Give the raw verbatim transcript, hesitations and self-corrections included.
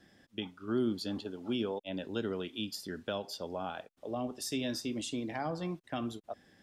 big grooves into the wheel, and it literally eats your belts alive. Along with the C N C machined housing comes a